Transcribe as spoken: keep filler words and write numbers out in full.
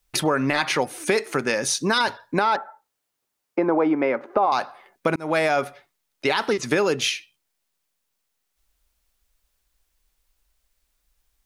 were a natural fit for this. Not, not in the way you may have thought, but in the way of the Athletes Village